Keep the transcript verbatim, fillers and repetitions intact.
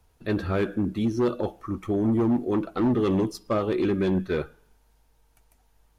Enthalten diese auch Plutonium und andere nutzbare Elemente.